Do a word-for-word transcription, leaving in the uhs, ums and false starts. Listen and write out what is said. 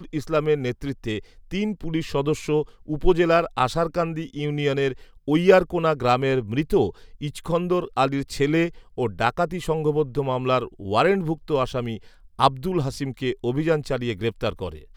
ইসলামের নেতৃত্বে তিন পুলিশ সদস্য উপজেলার আশারকান্দি ইউনিয়নের ঐয়ারকোনা গ্রামের মৃত ইছকন্দর আলীর ছেলে ও ডাকাতি সংঘবদ্ধ মামলার ওয়ারেন্টভুক্ত আসামি আব্দুল হাশিমকে অভিযান চালিয়ে গ্রেপ্তার করে